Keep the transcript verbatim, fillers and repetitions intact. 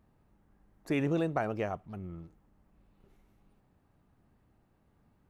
ซีนที่เพิ่งเล่นไปเมื่อกี้ครับมัน